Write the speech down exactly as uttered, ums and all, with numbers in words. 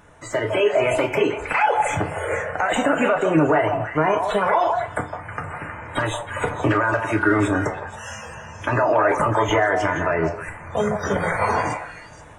Set a date ASAP. Uh, she talked to you about being in the wedding, right? Right. I just need to round up a few groomsmen. And don't worry, Uncle Jared's not invited. Thank you.